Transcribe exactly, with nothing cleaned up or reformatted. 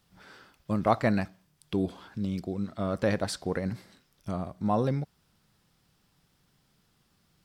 on rakennettu niin kuin tehdaskurin mallin mukaan.